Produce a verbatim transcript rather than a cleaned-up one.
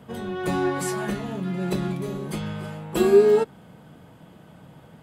사랑을